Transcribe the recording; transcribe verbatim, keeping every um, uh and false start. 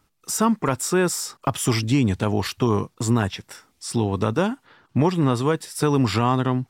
Сам процесс обсуждения того, что значит слово «да-да», можно назвать целым жанром